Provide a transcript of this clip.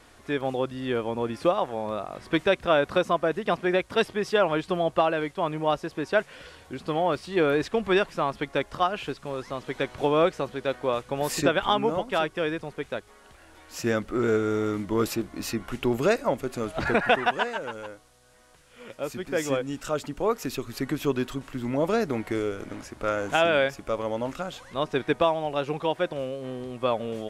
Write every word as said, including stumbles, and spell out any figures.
C'était vendredi, euh, vendredi soir. Bon, un spectacle très, très sympathique, un spectacle très spécial. On va justement en parler avec toi, un humour assez spécial. Justement aussi, euh, est-ce qu'on peut dire que c'est un spectacle trash? Est-ce que c'est un spectacle provoque? C'est un spectacle quoi? Comment, si tu avais un mot non, pour caractériser ton spectacle? C'est un peu, euh, bon, c'est plutôt vrai en fait. C'est un spectacle plutôt vrai. Euh... C'est ni trash ni provoque, c'est que sur des trucs plus ou moins vrais, donc euh, donc c'est pas, ah ouais, ouais. pas vraiment dans le trash. Non, c'était pas vraiment dans le trash. Donc en fait, on, on va, on,